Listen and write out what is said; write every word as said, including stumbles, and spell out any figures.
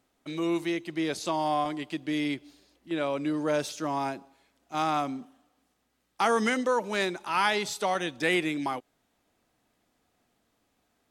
a movie, it could be a song, it could be, you know, a new restaurant. Um, I remember when I started dating my